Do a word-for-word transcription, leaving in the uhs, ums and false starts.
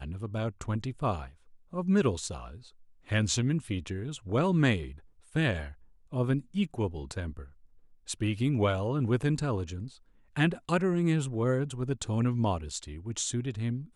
and of about twenty-five, of middle size, handsome in features, well-made, fair, of an equable temper, speaking well and with intelligence, and uttering his words with a tone of modesty which suited him